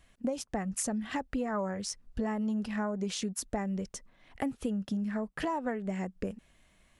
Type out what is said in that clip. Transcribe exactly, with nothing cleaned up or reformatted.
They spent some happy hours planning how they should spend it and thinking how clever they had been.